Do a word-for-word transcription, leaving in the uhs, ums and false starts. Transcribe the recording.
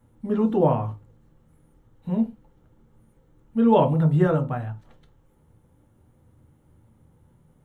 ไม่รู้ตัวหึไม่รู้หรอมึงทำเหี้ยอะไรลงไปอ่ะ